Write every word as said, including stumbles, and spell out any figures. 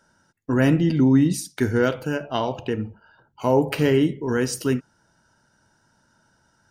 Randy Lewis gehörte auch dem Hackney Wrestling